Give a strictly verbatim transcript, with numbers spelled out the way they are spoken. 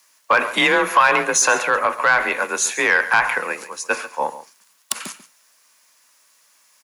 But even finding the center of gravity of the sphere accurately was difficult.